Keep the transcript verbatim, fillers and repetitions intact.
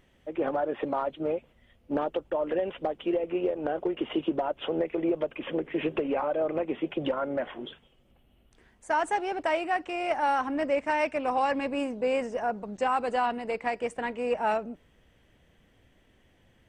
कि हमारे समाज में ना तो टॉलरेंस बाकी रह गई है, ना कोई किसी की बात सुनने के लिए बदकिस्मती से तैयार है और ना किसी की जान महफूज है। साथ साहब ये बताइएगा कि हमने देखा है कि लाहौर में भी बेजा बजा हमने देखा है कि इस तरह की आ,